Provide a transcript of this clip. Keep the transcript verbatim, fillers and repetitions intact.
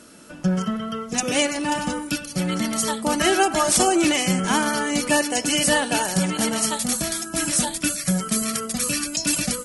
Namerina konero bosonyne ay kata jirala